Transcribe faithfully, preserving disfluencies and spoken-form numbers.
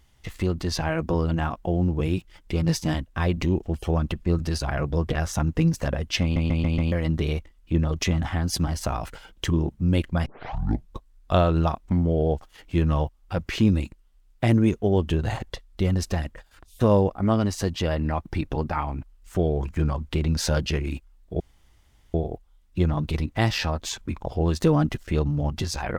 to feel desirable in our own way. To understand, I do also want to feel desirable. There are some things that I change here and there, you know, to enhance myself, to make my look a lot more, you know, appealing. And we all do that. Do you understand? So I'm not going to suggest knock people down for, you know, getting surgery or, or, you know, getting ass shots because they want to feel more desirable.